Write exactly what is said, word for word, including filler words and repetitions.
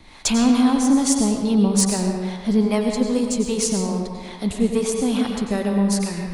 Townhouse and estate near Moscow had inevitably to be sold, and for this they had to go to Moscow.